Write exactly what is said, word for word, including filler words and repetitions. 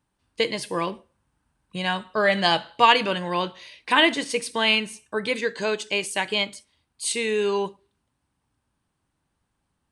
fitness world, you know, or in the bodybuilding world, kind of just explains or gives your coach a second to